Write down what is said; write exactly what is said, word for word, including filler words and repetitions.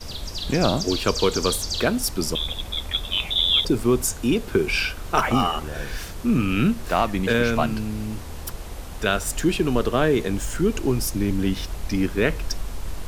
Ja. Oh, ich habe heute was ganz Besonderes. Heute wird's episch. Ah. Hm. Da bin ich ähm, gespannt. Das Türchen Nummer drei entführt uns nämlich direkt